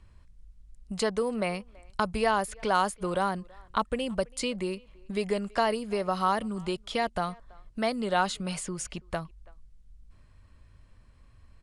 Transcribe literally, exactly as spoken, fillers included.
ਜਦੋਂ ਮੈਂ ਅਭਿਆਸ ਕਲਾਸ ਦੌਰਾਨ ਆਪਣੇ ਬੱਚੇ ਦੇ ਵਿਘਨਕਾਰੀ ਵਿਵਹਾਰ ਨੂੰ ਦੇਖਿਆ ਤਾਂ ਮੈਂ ਨਿਰਾਸ਼ ਮਹਿਸੂਸ ਕੀਤਾ।